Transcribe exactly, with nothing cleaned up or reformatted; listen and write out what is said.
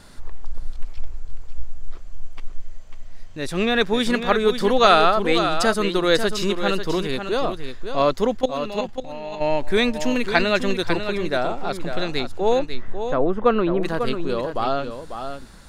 네, 정면에 보이시는 네, 바로 이 도로가, 도로가 메인 이 차선 도로에서 진입하는 도로 되겠고요. 어, 도로폭은 어, 뭐, 어, 교행도 어, 충분히 가능할 정도의 도로폭입니다. 아스콘 포장되어 있고, 자, 오수관로 인입이 다 되어 있고요.